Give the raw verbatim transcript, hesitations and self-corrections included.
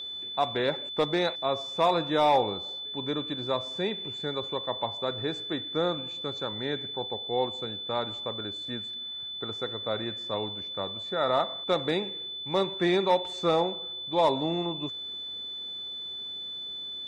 abertos. Também as salas de aulas poderem utilizar cem por cento da sua capacidade, respeitando o distanciamento e protocolos sanitários estabelecidos pela Secretaria de Saúde do Estado do Ceará, também mantendo a opção do aluno do